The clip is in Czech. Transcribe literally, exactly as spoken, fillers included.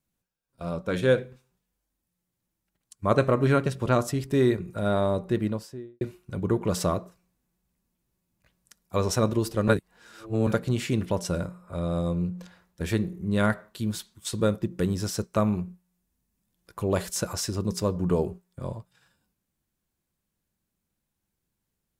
Uh, takže máte pravdu, že na těch spořádcích ty, uh, ty výnosy budou klesat, ale zase na druhou stranu taky nižší inflace, um, takže nějakým způsobem ty peníze se tam jako lehce asi zhodnocovat budou. Jo.